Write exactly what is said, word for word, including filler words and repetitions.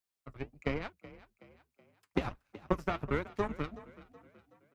Ikea? Ja, wat is daar gebeurd? Tante?